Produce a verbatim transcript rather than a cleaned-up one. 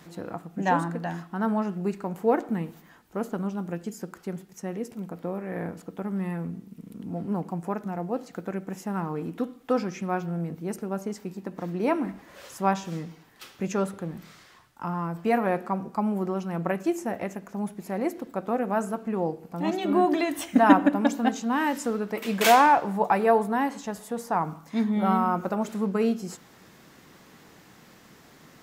Афропрической, да, да. она может быть комфортной. Просто нужно обратиться к тем специалистам, которые, с которыми ну, комфортно работать, которые профессионалы. И тут тоже очень важный момент. Если у вас есть какие-то проблемы с вашими прическами, первое, к кому вы должны обратиться, это к тому специалисту, который вас заплел. Потому а что, не гуглить. Да, потому что начинается вот эта игра в «а я узнаю сейчас все сам», угу. а, потому что вы боитесь